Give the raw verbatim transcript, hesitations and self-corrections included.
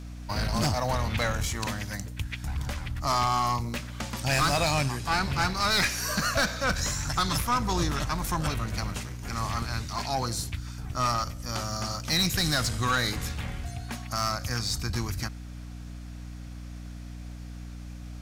I don't, no. I don't want to embarrass you or anything. Um, I am I'm, not a hundred. I'm I'm I'm a firm believer. I'm a firm believer in chemistry. You know, I'm, and always uh, uh, anything that's great uh, is to do with chemistry.